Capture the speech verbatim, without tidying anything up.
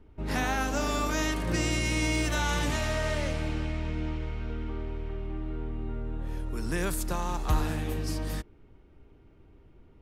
Hallowed be thy name. We lift our eyes